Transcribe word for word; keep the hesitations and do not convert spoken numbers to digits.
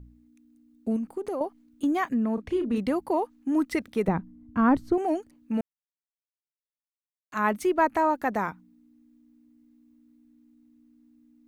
ᱩᱱᱠᱩ ᱫᱚ ᱤᱧᱟᱹᱜ ᱱᱚᱛᱷᱤ ᱵᱤᱰᱟᱹᱣ ᱠᱚ ᱢᱩᱪᱟᱹᱫ ᱠᱮᱫᱟ ᱟᱨ ᱥᱩᱢᱩᱝ ᱟᱹᱨᱡᱤ ᱵᱟᱛᱟᱣ ᱟᱠᱟᱫᱟ ᱾